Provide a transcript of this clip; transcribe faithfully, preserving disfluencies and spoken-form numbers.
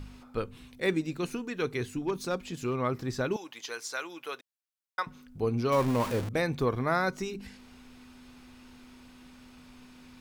E vi dico subito che su WhatsApp ci sono altri saluti. C'è il saluto di buongiorno e bentornati.